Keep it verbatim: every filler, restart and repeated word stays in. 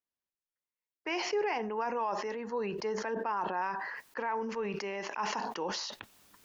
Beth yw'r enw a roddir i fwydydd fel bara, grawnfwydydd a thatws?